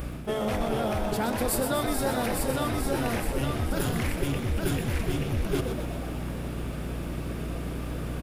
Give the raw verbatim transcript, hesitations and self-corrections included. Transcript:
چند تا صدا میزنن صدا میزنن